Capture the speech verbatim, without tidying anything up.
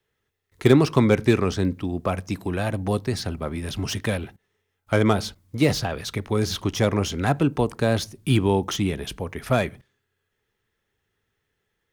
Queremos convertirnos en tu particular bote salvavidas musical. Además, ya sabes que puedes escucharnos en Apple Podcast, iVoox y en Spotify.